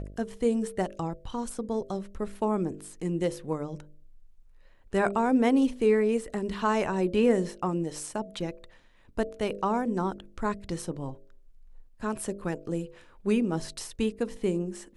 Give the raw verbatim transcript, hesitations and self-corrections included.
of things that are possible of performance in this world. There are many theories and high ideas on this subject, but they are not practicable. Consequently, we must speak of things